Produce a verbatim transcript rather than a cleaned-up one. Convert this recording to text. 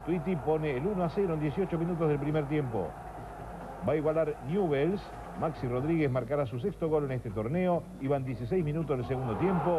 Tweety pone el uno a cero en dieciocho minutos del primer tiempo. Va a igualar Newell's. Maxi Rodríguez marcará su sexto gol en este torneo y van dieciséis minutos del segundo tiempo.